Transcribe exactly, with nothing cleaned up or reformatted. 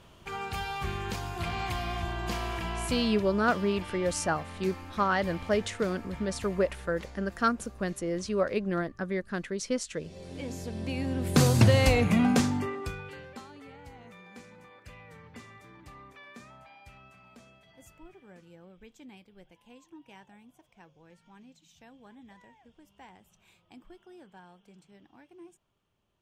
See, you will not read for yourself. You hide and play truant with Mister Whitford, and the consequence is you are ignorant of your country's history. It's a beautiful day. The sport of rodeo originated with occasional gatherings of cowboys wanting to show one another who was best, and quickly evolved into an organized